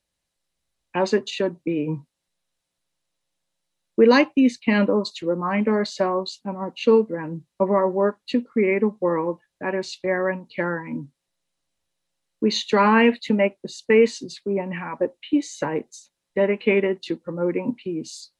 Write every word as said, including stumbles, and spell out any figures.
as it should be. We light these candles to remind ourselves and our children of our work to create a world that is fair and caring. We strive to make the spaces we inhabit peace sites dedicated to promoting peace.